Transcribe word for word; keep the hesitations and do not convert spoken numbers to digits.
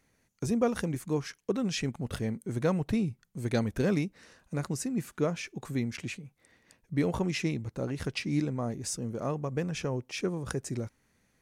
אז אם בא לכם לפגוש עוד אנשים כמותכם, וגם אותי, וגם את רלי, אנחנו עושים מפגש עוקבים שלישי. ביום חמישי, בתאריך התשיעי למאי עשרים וארבע, בין השעות שבע וחצי לה.